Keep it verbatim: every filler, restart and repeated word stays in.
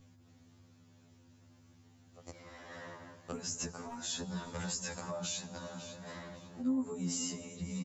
Простоквашино, Простоквашино, новые серии.